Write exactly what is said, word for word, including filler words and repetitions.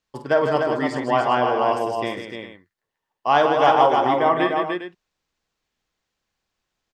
but that was not the reason why Iowa lost this game. Iowa got out-rebounded.